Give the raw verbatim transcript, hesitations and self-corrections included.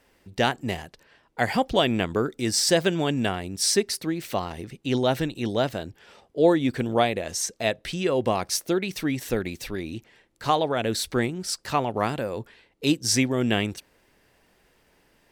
dot net. Our helpline number is seven one nine, six three five, one one one one, or you can write us at P O. Box thirty-three thirty-three, Colorado Springs, Colorado, eight zero nine three.